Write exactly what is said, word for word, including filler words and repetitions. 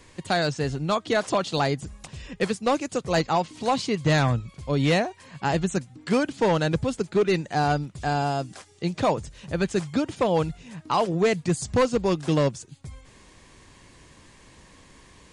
Tayo says Nokia Touchlight. If it's Nokia Touchlight, I'll flush it down. Oh yeah? Uh, if it's a good phone, and they put the good in um uh in quotes. If it's a good phone, I'll wear disposable gloves.